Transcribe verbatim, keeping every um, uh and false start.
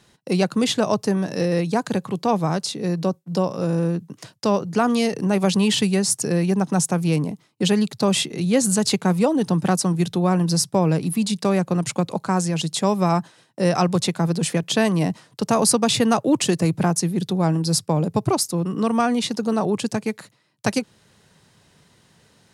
jak myślę o tym, jak rekrutować, do, do, to dla mnie najważniejsze jest jednak nastawienie. Jeżeli ktoś jest zaciekawiony tą pracą w wirtualnym zespole i widzi to jako na przykład okazja życiowa albo ciekawe doświadczenie, to ta osoba się nauczy tej pracy w wirtualnym zespole. Po prostu normalnie się tego nauczy, tak jak, tak jak